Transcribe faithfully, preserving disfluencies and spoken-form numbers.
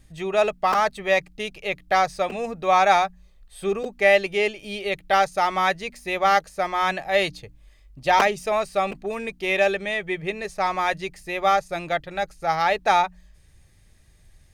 जुड़ल पाँच व्यक्तिक एकटा समूह द्वारा शुरू कयल गेल ई एकटा सामाजिक सेवाक समान अछि जाहिसँ सम्पूर्ण केरलमे विभिन्न सामाजिक सेवा संगठनक सहायता